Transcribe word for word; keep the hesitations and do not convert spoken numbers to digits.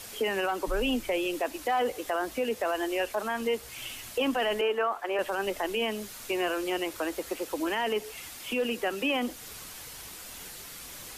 hicieron el Banco Provincia, ahí en Capital, estaban Scioli, estaban Aníbal Fernández. En paralelo, Aníbal Fernández también tiene reuniones con estos jefes comunales, Scioli también.